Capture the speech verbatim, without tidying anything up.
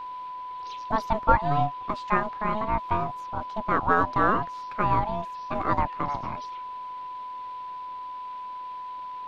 Most importantly, a strong perimeter fence will keep out wild dogs, coyotes, and other predators.